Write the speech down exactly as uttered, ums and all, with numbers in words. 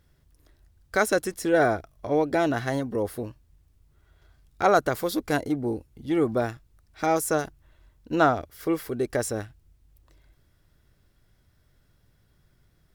Kasa titiri a ɔwɔ Ghana ha nye Borɔfo. Alatafo nso ka Igbo, Yoruba, Hausa na Fulfulde kasa.